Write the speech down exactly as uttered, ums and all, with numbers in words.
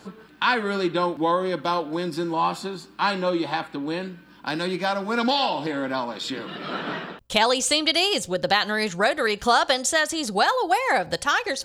I really don't worry about wins and losses. I know you have to win. I know you got to win them all here at L S U. Kelly seemed at ease with the Baton Rouge Rotary Club and says he's well aware of the Tigers'